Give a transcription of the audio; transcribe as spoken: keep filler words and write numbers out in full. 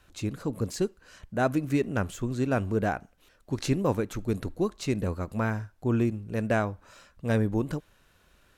chiến không cân sức đã vĩnh viễn nằm xuống dưới làn mưa đạn. Cuộc chiến bảo vệ chủ quyền Tổ quốc trên đèo Gạc Ma, Cô Linh, Landau ngày mười bốn tháng